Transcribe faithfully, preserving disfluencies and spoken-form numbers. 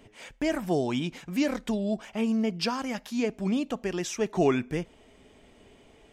Per voi virtù è inneggiare a chi è punito per le sue colpe